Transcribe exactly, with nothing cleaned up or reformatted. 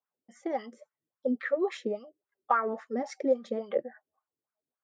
A synth encroaching form of masculine gender.